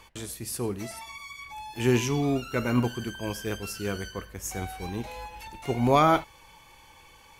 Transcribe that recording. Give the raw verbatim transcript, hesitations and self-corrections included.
Je suis soliste. Je joue quand même beaucoup de concerts aussi avec orchestre symphonique. Pour moi,